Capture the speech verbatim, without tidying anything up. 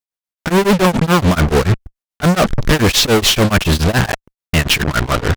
I really don't know, my boy. I'm not prepared to say so much as that, answered my mother.